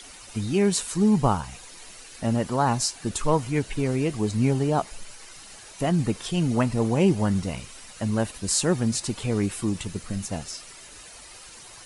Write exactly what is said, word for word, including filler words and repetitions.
The years flew by, and at last the twelve-year period was nearly up. Then the king went away one day and left the servants to carry food to the princess.